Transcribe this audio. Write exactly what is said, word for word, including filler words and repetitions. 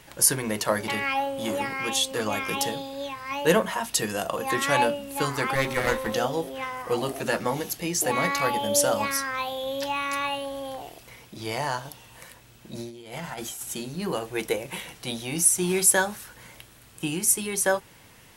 assuming they targeted you, which they're likely to. They don't have to, though. If they're trying to fill their graveyard for Delve, or look for that moment's peace, they might target themselves. Yeah. Yeah, I see you over there. Do you see yourself? Do you see yourself?